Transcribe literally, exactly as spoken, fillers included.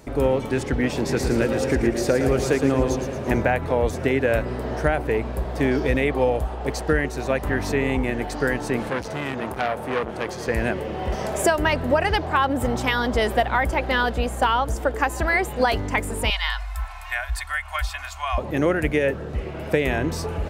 Distribution system that distributes cellular signals and backhauls data traffic to enable experiences like you're seeing and experiencing firsthand in Kyle Field and Texas A and M. So Mike, what are the problems and challenges that our technology solves for customers like Texas A and M? Yeah, it's a great question as well. In order to get fans